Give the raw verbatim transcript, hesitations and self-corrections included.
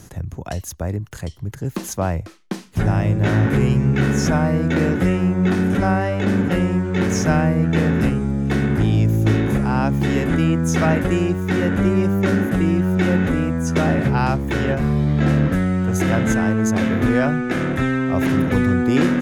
Tempo als bei dem Track mit Riff zwei. Kleiner Ring, Zeigering, klein Ring, Zeigering. D fünf, A vier, D zwei, D vier, D fünf, D vier, D zwei, A vier. Das Ganze eine Seite höher auf dem unteren D,